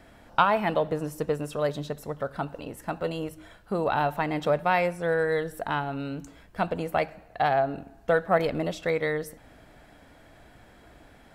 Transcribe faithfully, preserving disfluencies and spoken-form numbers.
I handle business-to-business relationships with our companies, companies who, uh, financial advisors, um, companies like um, third-party administrators.